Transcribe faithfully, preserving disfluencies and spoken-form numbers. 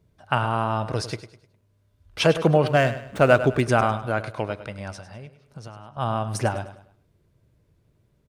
a proste všetko možné sa dá kúpiť za, za akékoľvek peniaze, hej, za, a v zľave.